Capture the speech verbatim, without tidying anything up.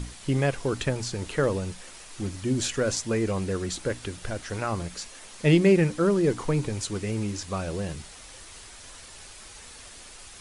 He met Hortense and Carolyn, with due stress laid on their respective patronymics, and he made an early acquaintance with Amy's violin.